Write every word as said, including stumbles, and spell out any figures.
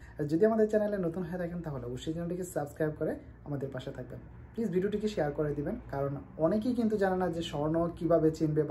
আর যদি আমাদের চ্যানেলে নতুন হয়ে থাকেন তাহলে অবশ্যই চ্যানেলটিকে সাবস্ক্রাইব করে আমাদের পাশে থাকবেন। প্লিজ ভিডিওটিকে শেয়ার করে দিবেন, কারণ অনেকেই কিন্তু জানে না যে স্বর্ণ কীভাবে চিনবে।